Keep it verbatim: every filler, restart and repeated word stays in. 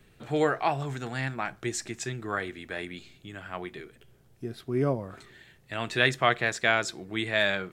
Pour all over the land like biscuits and gravy, baby. You know how we do it. Yes, we are. And on today's podcast, guys, we have